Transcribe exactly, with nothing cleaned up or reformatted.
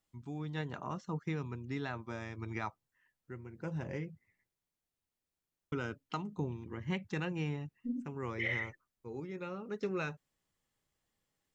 vui nho nhỏ sau khi mà mình đi làm về mình gặp, rồi mình có thể là tắm cùng rồi hát cho nó nghe, xong rồi à, ngủ với nó. Nói chung là